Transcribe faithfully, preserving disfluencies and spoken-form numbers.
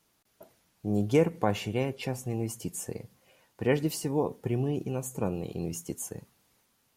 Нигер поощряет частные инвестиции, прежде всего прямые иностранные инвестиции.